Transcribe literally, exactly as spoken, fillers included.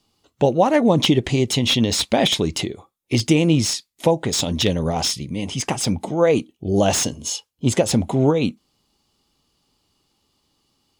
But what I want you to pay attention especially to is Danny's focus on generosity. Man, he's got some great lessons. He's got some great